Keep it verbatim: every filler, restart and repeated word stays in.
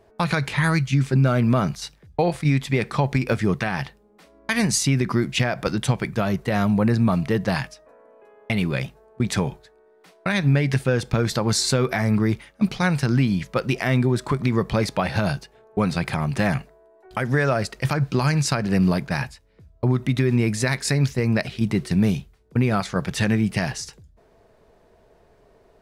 like I carried you for nine months, or for you to be a copy of your dad. I didn't see the group chat, but the topic died down when his mum did that. Anyway, we talked. When I had made the first post, I was so angry and planned to leave, but the anger was quickly replaced by hurt once I calmed down. I realized if I blindsided him like that, I would be doing the exact same thing that he did to me when he asked for a paternity test.